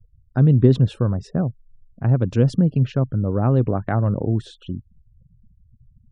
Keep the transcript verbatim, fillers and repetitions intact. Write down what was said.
I'm in business for myself. I have a dressmaking shop in the Raleigh block out on O Street.